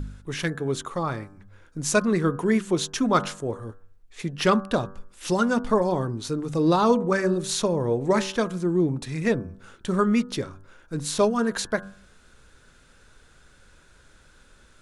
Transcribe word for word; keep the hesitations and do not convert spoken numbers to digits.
Grushenka was crying, and suddenly her grief was too much for her. She jumped up, flung up her arms, and with a loud wail of sorrow rushed out of the room to him, to her Mitya, and so unexpected